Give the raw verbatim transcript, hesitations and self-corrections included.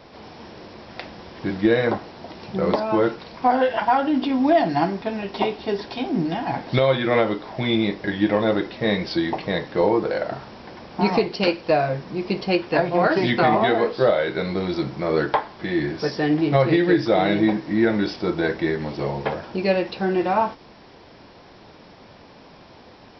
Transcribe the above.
Good game. That was well, quick. How, how did you win? I'm going to take his king next. No, you don't have a queen, or you don't have a king, so you can't go there. You oh. could take the you could take the I horse. Take you the can horse. give it right and lose another piece. But then he. No, he resigned. He he understood that game was over. You got to turn it off.